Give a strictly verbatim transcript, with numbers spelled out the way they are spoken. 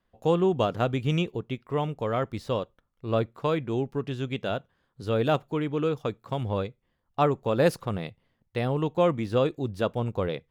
সকলো বাধা-বিঘিনি অতিক্ৰম কৰাৰ পিছত লক্ষ্যই দৌৰ প্ৰতিযোগিতাত জয়লাভ কৰিবলৈ সক্ষম হয় আৰু কলেজখনে তেওঁলোকৰ বিজয় উদযাপন কৰে।